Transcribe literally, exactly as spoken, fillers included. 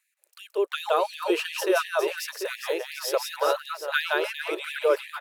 तो tau equation से आप देख सकते हैं कि समान टाइम पीरियोडिक